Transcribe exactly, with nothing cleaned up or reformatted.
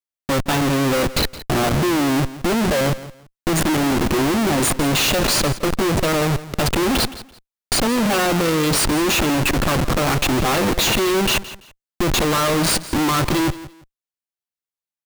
we're finding that uh, being nimble is the name of the game as things shift so quickly with our customers. So we have a solution which we call the ProAction Value Exchange, which allows marketing